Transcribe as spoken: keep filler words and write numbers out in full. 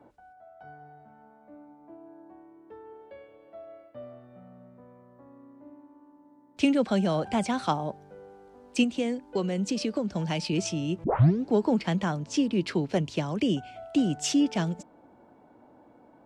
听众朋友，大家好，今天我们继续共同来学习《中国共产党纪律处分条例》第七章。